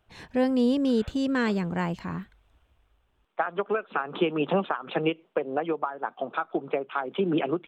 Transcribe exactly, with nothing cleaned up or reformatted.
เรื่องนี้มีที่มาอย่างไรคะการยกเลิกสารเคมีทั้งสามชนิดเป็นนโยบายหลักของพรรคภูมิใจไทยที่มีอนุ